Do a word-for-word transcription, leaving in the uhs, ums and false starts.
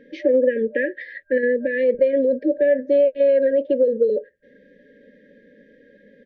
সংগ্রামটা বা এদের মধ্যকার যে মানে কি বলবো